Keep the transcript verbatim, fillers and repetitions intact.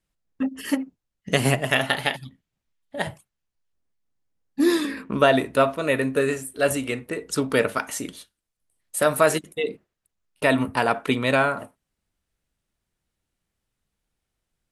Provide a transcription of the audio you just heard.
Vale, te voy a poner entonces la siguiente súper fácil. Es tan fácil que, que al- a la primera